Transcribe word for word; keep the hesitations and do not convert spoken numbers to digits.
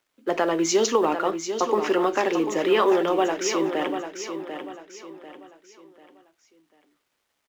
La televisió eslovaca va confirmar que realitzaria una nova elecció interna.